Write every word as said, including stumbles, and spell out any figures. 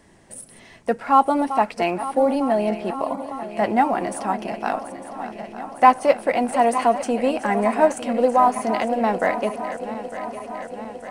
The problem affecting forty million people that no one is talking about. That's it for Insiders Health T V. I'm your host, Kimberly Walston, and remember, it's